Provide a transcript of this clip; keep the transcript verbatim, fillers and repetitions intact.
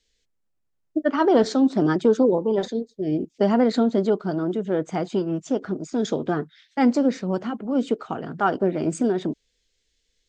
就是他为了生存嘛，就是说我为了生存，所以他为了生存就可能就是采取一切可能性手段，但这个时候他不会去考量到一个人性的什么。